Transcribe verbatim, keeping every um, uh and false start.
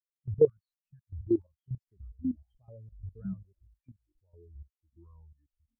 Before I do, I'll keep it plowing up the ground with your feet while we grow your feet.